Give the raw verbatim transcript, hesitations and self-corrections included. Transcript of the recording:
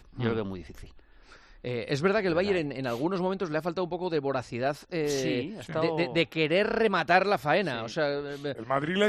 Yo mm. lo veo muy difícil. Eh, es verdad que el Bayern en, en algunos momentos le ha faltado un poco de voracidad, eh, sí, estado... de, de, de querer rematar la faena. Sí. O sea, el Madrid le